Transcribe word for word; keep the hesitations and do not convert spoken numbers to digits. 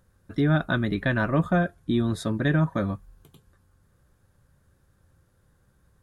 Nativa americana roja y un sombrero a juego.